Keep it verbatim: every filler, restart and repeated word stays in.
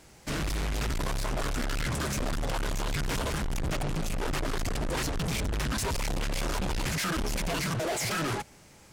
I've seen it.